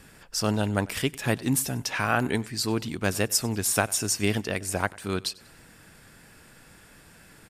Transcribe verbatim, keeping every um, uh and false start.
sondern man kriegt halt instantan irgendwie so die Übersetzung des Satzes, während er gesagt wird.